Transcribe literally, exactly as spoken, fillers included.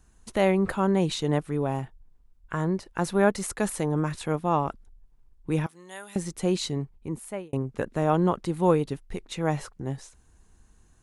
their incarnation everywhere. And, as we are discussing a matter of art, we have no hesitation in saying that they are not devoid of picturesqueness.